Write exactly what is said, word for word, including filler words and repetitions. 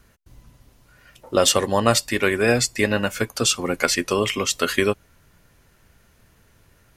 Las hormonas tiroideas tienen efectos sobre casi todos los tejidos.